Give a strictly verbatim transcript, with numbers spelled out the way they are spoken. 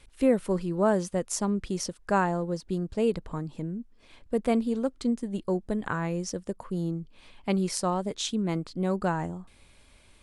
Fearful he was that some piece of guile was being played upon him, but then he looked into the open eyes of the queen, and he saw that she meant no guile.